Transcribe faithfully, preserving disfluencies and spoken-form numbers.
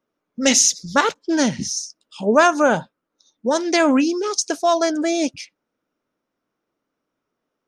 Miss Madness, however, won their rematch the following week.